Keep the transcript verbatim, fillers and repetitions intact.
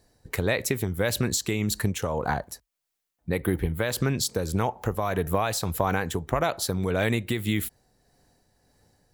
the Collective Investment Schemes Control Act. Nedgroup Investments does not provide advice on financial products and will only give you